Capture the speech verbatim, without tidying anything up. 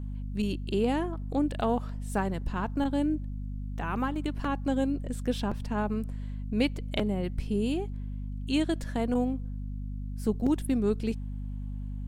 wie er und auch seine Partnerin, damalige Partnerin, es geschafft haben, mit N L P ihre Trennung so gut wie möglich